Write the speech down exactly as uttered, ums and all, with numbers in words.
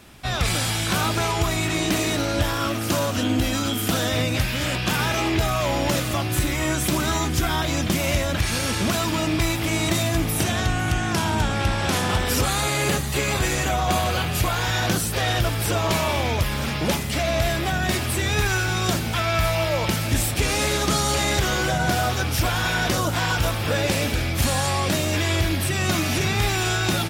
I've been waiting in line for the new thing. I don't know if our tears will dry again. Will we make it in time? I'm trying to give it all. I'm trying to stand up tall. What can I do? Oh, just give a little love and try to hide the pain falling into you.